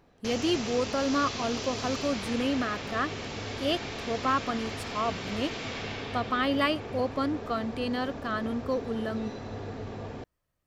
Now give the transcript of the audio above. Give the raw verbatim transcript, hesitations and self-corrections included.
यदि बोतलमा अल्कोहलको जुनै मात्रा एक थोपा पनि छ भने तपाईँलाई ओपन कन्टेनर कानुनको उल्लङ्घ